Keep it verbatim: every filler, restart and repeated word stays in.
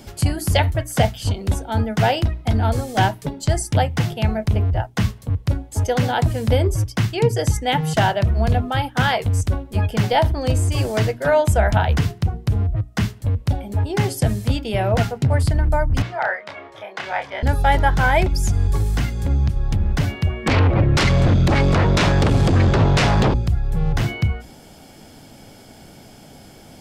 two separate sections on the right and on the left, just like the camera picked up. Still not convinced? Here's a snapshot of one of my hives. You can definitely see where the girls are hiding. And here's some video of a portion of our bee yard. Can you identify the hives?